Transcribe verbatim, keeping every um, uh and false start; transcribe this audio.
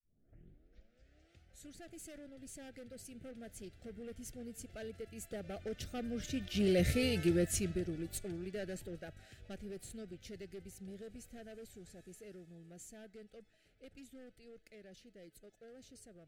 სურსათის ეროვნული სააგენტოს ინფორმაციით, ქობულეთის მუნიციპალიტეტის დაბა ოჩხამურში ჯილეხი, იგივე ციმბირული წყლული დადასტურდა. მათივე ცნობით შედეგების მიღებისთანავე სურსათის ეროვნულმა სააგენტომ ეპიზოოტიურ კერაში დაიწყო ყველა შესაბამისი